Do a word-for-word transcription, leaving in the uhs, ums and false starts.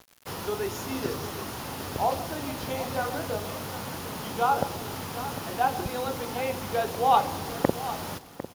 So they see this. All of a sudden you change that rhythm, you got it. And that's in the Olympic Games you guys watch.